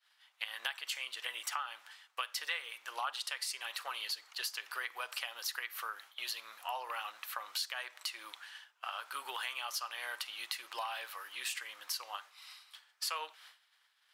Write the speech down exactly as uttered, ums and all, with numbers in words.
And that could change at any time. But today, the Logitech C nine twenty is a, just a great webcam. It's great for using all around, from Skype to uh, Google Hangouts on Air to YouTube Live or Ustream and so on. So